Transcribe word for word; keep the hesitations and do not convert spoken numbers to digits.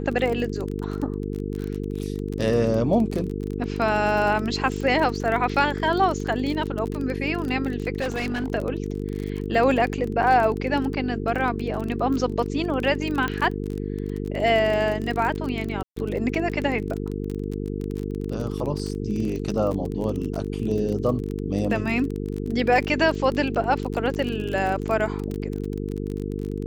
اعتبرها قلة ذوق. آه ممكن. فمش حاساها بصراحة، فخلاص خلينا في الاوبن بوفيه ونعمل الفكرة زي ما انت قلت. لو الاكل بقى او كده ممكن نتبرع بيه او نبقى مظبطين اوريدي مع حد آه نبعته يعني على طول، لان كده كده هيتبقى. آه خلاص دي كده موضوع الاكل ضن مية مية. تمام، دي بقى كده فاضل بقى فقرات الفرح وكده.